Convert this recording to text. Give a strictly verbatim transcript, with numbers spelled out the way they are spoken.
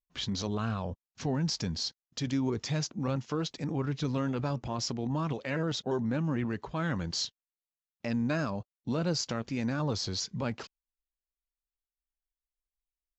options allow, for instance, to do a test run first in order to learn about possible model errors or memory requirements. And now, let us start the analysis by